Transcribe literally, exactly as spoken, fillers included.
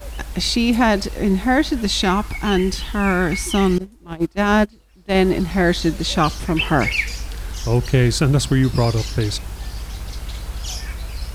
she had inherited the shop, and her son, my dad, then inherited the shop from her. Okay, so and that's where you brought up, basically.